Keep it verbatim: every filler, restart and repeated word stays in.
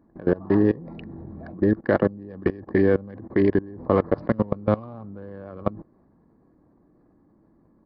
அது அப்படியே அப்படியே கரைஞ்சி அப்படியே தெரியாத மாதிரி போயிடுது. பல கஷ்டங்கள் வந்தாலும் அந்த அதெல்லாம்